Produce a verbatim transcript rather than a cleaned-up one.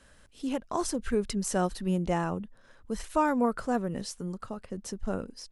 He had also proved himself to be endowed with far more cleverness than Lecoq had supposed.